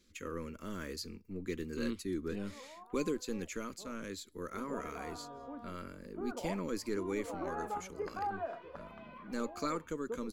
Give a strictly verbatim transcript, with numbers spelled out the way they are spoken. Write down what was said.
our own eyes, and we'll get into that too, but yeah. whether it's in the trout's eyes or our eyes, uh, we can't always get away from artificial light. Um, now, cloud cover comes